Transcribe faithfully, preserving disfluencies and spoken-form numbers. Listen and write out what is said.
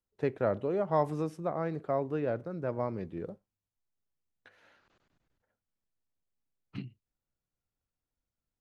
Tekrar doğuyor. Hafızası da aynı kaldığı yerden devam ediyor.